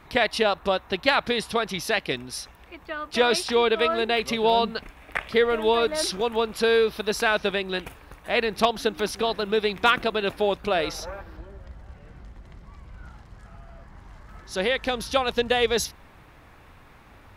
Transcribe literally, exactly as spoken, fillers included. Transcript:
catch up, but the gap is twenty seconds. Good job, Joe Stewart of England, eighty-one. Kieran Woods, one one two for the south of England. Aidan Thompson for Scotland moving back up into fourth place. So here comes Jonathan Davis.